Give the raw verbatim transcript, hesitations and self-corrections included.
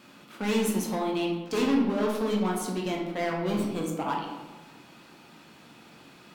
Praise his holy name. David willfully wants to begin prayer with his body.